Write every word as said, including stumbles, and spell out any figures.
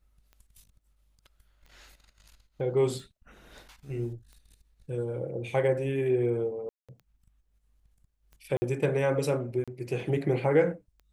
جزء. مم. آه، الحاجة دي آه، فايدتها إن هي مثلا ب- بتحميك من حاجة.